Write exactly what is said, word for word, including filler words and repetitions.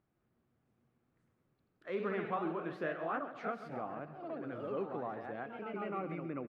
Abraham probably wouldn't have said, oh, I don't trust God. He wouldn't have vocalized that. He may not have even been